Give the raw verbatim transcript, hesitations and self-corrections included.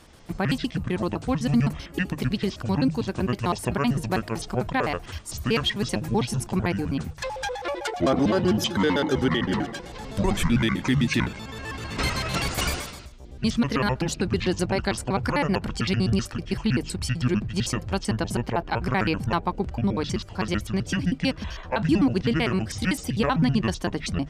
политики, природопользованию и потребительскому рынку законодательного собрания Забайкальского края, состоявшегося в Борщинском районе. Парламентское время. Профильный комитет. Несмотря на то, что бюджет Забайкальского края на протяжении нескольких лет субсидирует пятьдесят процентов затрат аграриев на покупку новой сельскохозяйственной техники, объемы выделяемых средств явно недостаточны.